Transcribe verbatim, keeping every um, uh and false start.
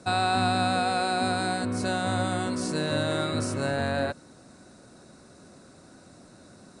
I turned since then.